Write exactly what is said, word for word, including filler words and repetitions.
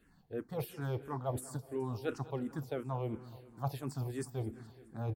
Pierwszy program z cyklu Rzecz o Polityce w nowym dwa tysiące dwudziestym